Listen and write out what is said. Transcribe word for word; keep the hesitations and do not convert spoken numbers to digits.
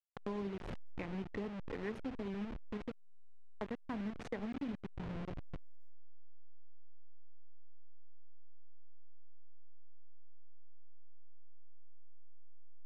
يعني بجد لسه كلمت كده حاجات عن نفسي عمري ما كنت هعملها.